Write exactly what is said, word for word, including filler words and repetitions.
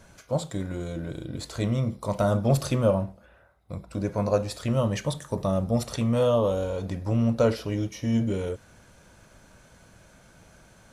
Je pense que le, le, le streaming, quand tu as un bon streamer, hein, donc tout dépendra du streamer, mais je pense que quand tu as un bon streamer, euh, des bons montages sur YouTube, euh,